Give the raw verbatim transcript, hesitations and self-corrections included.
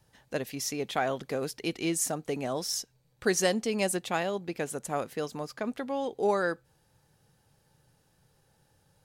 that if you see a child ghost, it is something else presenting as a child because that's how it feels most comfortable, or